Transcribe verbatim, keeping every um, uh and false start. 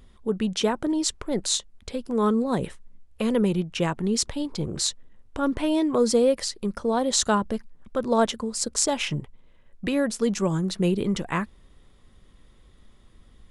would be Japanese prints taking on life, animated Japanese paintings, Pompeian mosaics in kaleidoscopic but logical succession, Beardsley drawings made into act